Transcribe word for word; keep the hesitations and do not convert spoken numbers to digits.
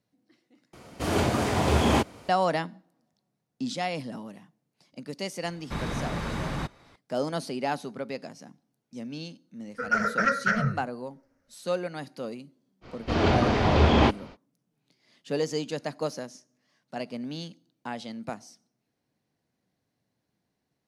La hora, y ya es la hora, en que ustedes serán dispersados. Cada uno se irá a su propia casa, y a mí me dejarán solo. Sin embargo, solo no estoy, porque el Padre está conmigo. Yo les he dicho estas cosas para que en mí hallen paz.